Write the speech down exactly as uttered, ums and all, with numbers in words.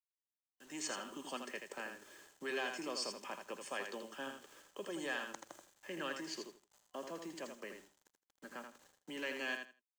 อันที่สามคือ contact time เวลาที่เราสัมผัสกับฝ่ายตรงข้ามก็พยายามให้น้อยที่สุดเอาเท่าที่จำเป็นนะครับมีรายงาน